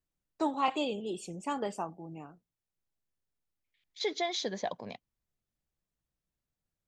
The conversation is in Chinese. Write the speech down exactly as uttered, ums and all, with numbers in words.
动画电影里形象的小姑娘。是真实的小姑娘。